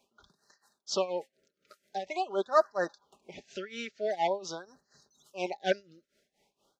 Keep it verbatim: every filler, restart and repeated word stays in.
So I think I wake up like three, four hours in, and I'm